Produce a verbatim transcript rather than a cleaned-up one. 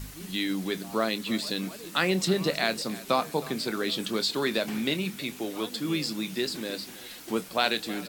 you with Brian Houston, I intend to add some thoughtful consideration to a story that many people will too easily dismiss with platitudes